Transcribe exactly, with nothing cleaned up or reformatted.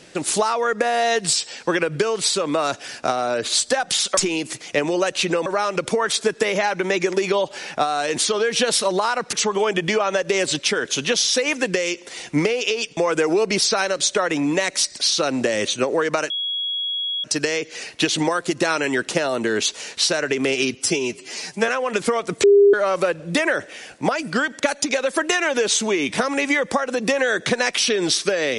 some flower beds. We're going to build some uh, uh, steps, and we'll let you know around the porch that they have to make it legal. Uh, and so there's just a lot of things we're going to do on that day as a church. So just save the date, May eighth more. There will be sign-up starting next Sunday. So don't worry about it today. Just mark it down on your calendars, Saturday, May eighteenth. And then I wanted to throw out the picture of a dinner. My group got together for dinner this week. How many of you are part of the Dinner Connections thing?